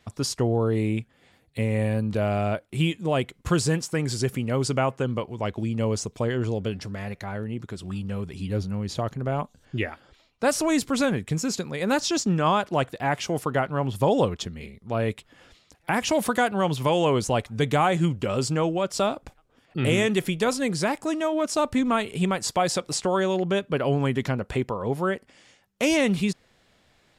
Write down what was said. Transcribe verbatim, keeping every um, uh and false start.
the story, and uh, he like presents things as if he knows about them, but like we know as the player, there's a little bit of dramatic irony because we know that he doesn't know what he's talking about. Yeah. That's the way he's presented consistently. And that's just not like the actual Forgotten Realms Volo to me. Like, actual Forgotten Realms Volo is like the guy who does know what's up. Mm-hmm. And if he doesn't exactly know what's up, he might he might spice up the story a little bit, but only to kind of paper over it. And he's